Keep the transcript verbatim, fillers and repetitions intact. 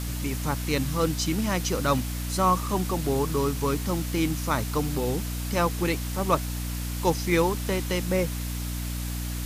bị phạt tiền hơn chín mươi hai triệu đồng do không công bố đối với thông tin phải công bố theo quy định pháp luật. Cổ phiếu tê tê bê